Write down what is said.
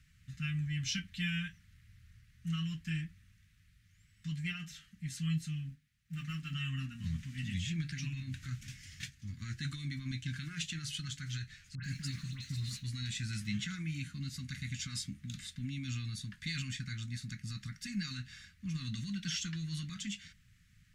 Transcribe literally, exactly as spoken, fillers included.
tak jak mówiłem, szybkie naloty pod wiatr i w słońcu naprawdę dają radę, można no, powiedzieć. Widzimy tego gołąbka, no, ale tych gołębi mamy kilkanaście na sprzedaż, także zachęcamy hodowców do zapoznania się ze zdjęciami ich. One są, tak jak jeszcze raz wspomnimy, że one są, pierzą się, także nie są takie atrakcyjne, ale można rodowody też szczegółowo zobaczyć.